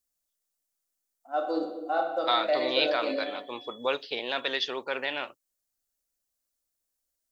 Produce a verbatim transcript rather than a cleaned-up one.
अब अब तो हाँ तुम ये काम करना, तुम फुटबॉल खेलना पहले शुरू कर देना।